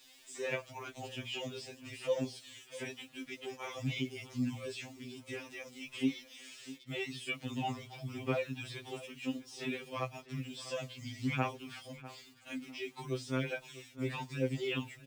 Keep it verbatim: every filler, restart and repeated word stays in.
Nécessaire pour la construction de cette défense, faite de béton armé et d'innovation militaire dernier cri. Mais cependant, le coût global de cette construction s'élèvera à plus de cinq milliards de francs. Un budget colossal, mais quand l'avenir du